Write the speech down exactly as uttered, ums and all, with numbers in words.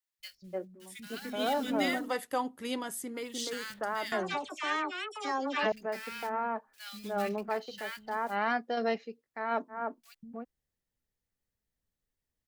Fica um clima, né? Não vai ficar um clima assim meio chato. Né? Não vai ficar, não, não vai, vai ficar, não, não vai ficar chata, vai ficar muito